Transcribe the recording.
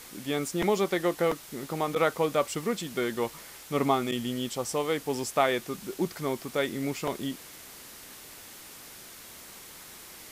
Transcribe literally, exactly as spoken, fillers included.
Więc nie może tego komandora Colta przywrócić do jego normalnej linii czasowej. Pozostaje, tu, utknął tutaj i muszą i